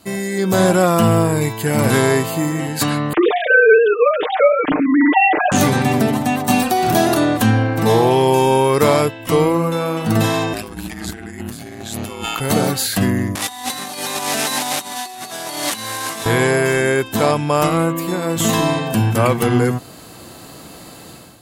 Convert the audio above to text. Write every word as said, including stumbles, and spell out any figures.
Τι μεράκια έχεις, τώρα τώρα το έχεις ρίξει στο κρασί και τα μάτια σου τα βλέπω